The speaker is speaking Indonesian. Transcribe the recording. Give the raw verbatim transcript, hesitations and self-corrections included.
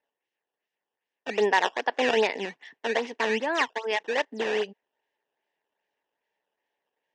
Sebentar, aku tapi nanya nih, Pantai Sepanjang aku lihat-lihat di